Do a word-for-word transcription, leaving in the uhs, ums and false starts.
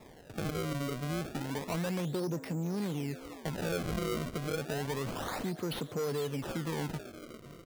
And then they build a community of all the developers that are super supportive and super